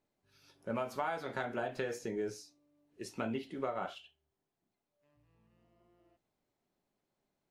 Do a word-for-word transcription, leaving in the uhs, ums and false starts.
Wenn man es weiß und kein Blindtesting ist, ist man nicht überrascht.